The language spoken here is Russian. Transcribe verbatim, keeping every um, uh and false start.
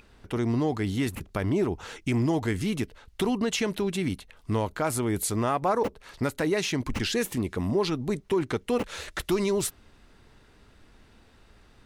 который много ездит по миру и много видит, трудно чем-то удивить. Но оказывается наоборот. Настоящим путешественником может быть только тот, кто не устал